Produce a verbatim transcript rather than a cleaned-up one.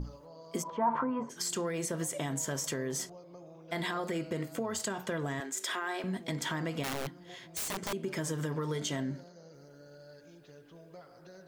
is Jeffrey's stories of his ancestors and how they've been forced off their lands time and time again simply because of their religion.